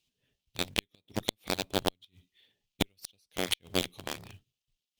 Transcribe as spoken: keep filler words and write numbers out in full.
Nadbiegła druga fala powodzi i roztrzaskała się umiarkowanie.